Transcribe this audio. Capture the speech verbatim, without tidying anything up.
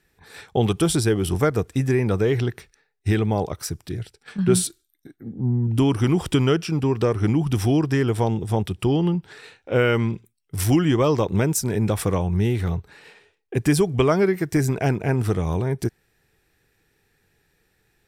Ondertussen zijn we zover dat iedereen dat eigenlijk helemaal accepteert. Mm-hmm. Dus door genoeg te nudgen, door daar genoeg de voordelen van, van te tonen, um, voel je wel dat mensen in dat verhaal meegaan. Het is ook belangrijk, het is een en-en verhaal. Hè. Het is